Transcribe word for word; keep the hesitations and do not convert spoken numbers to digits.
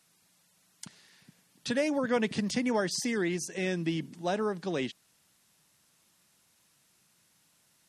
Today we're going to continue our series in the letter of Galatians.